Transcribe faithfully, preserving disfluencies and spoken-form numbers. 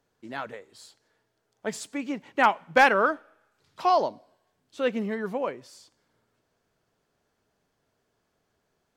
nowadays. Like speaking, now better, call them so they can hear your voice.